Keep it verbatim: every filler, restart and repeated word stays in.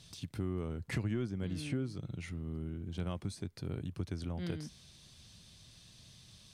petit peu euh, curieuse et malicieuse. Mmh. Je, j'avais un peu cette euh, hypothèse-là en mmh. tête.